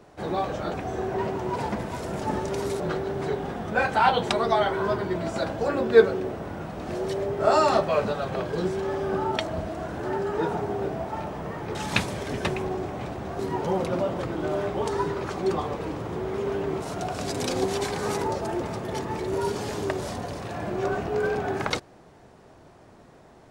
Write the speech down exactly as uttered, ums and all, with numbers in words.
لا تعالوا اتفرجوا على الحمام اللي بيسافر كله بلبن. اه بعد انا بقول هو ده برضه البص طويل على طول.